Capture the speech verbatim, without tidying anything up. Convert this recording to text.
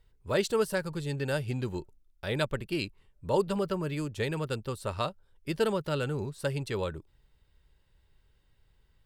వైష్ణవ శాఖకు చెందిన హిందువు, అయినప్పటికీ బౌద్ధమతం మరియు జైనమతంతో సహా ఇతర మతాలను సహించేవాడు.